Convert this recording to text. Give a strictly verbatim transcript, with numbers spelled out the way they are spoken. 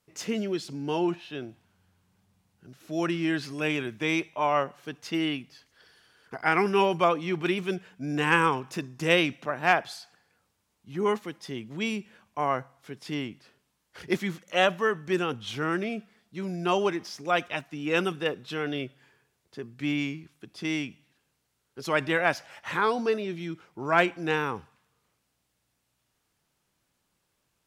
continuous motion. And forty years later, they are fatigued. I don't know about you, but even now, today, perhaps you're fatigued. We are fatigued. If you've ever been on a journey, you know what it's like at the end of that journey to be fatigued. And so I dare ask, how many of you right now